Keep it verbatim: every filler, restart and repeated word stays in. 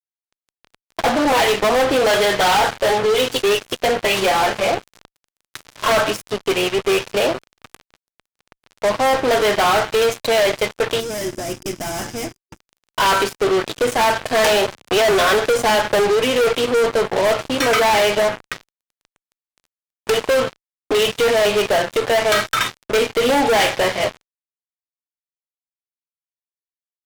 अब हमारी बहुत ही मजेदार तंदूरी एक चिकन तैयार है। आप इसकी ग्रेवी देख लें, बहुत मजेदार टेस्ट है, चटपटी है, जायकेदार है। आप इसको रोटी के साथ खाएं या नान के साथ, तंदूरी रोटी हो तो बहुत ही मजा आएगा। बिल्कुल मीट जो है ये गल चुका है, बेहतरीन जायका है।